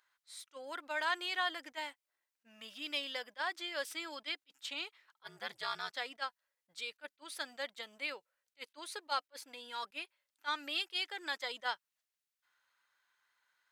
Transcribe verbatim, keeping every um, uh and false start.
Store बड़ा न्हेरा लगदा ऐ। मिगी नेईं लगदा जे असें ओह्दे पिच्छें अंदर जाना चाहिदा। जेकर तुस अंदर जंदे ओ ते तुस बापस नेईं औगे तां में केह् करना चाहिदा?